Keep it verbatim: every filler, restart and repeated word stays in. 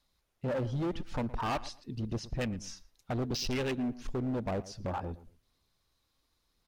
Er erhielt vom Papst die Dispens, alle bisherigen Pfründe beizubehalten.